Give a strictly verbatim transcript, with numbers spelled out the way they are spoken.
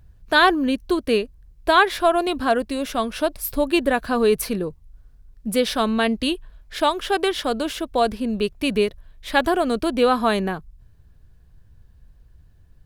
তাঁর মৃত্যুতে তাঁর স্মরণে ভারতীয় সংসদ স্থগিত রাখা হয়েছিল, যে সম্মানটি সংসদের সদস্যপদহীন ব্যক্তিদের সাধারণত দেওয়া হয় না।